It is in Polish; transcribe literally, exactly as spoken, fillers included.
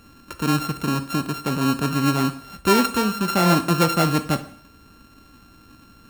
którą się w tym odcinku z Tobą podzieliłam, to jeszcze usłyszałam o zasadzie